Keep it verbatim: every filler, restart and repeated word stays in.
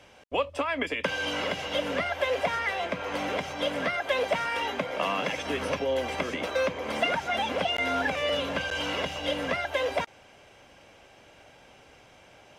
What time is it? It's muffin time! It's muffin time! Uh, actually it's twelve thirty. Somebody kill me! It's muffin time!